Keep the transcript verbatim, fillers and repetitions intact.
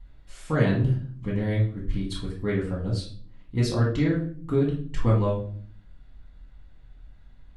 Friend, Veneering repeats with greater firmness, is our dear, good Twemlow.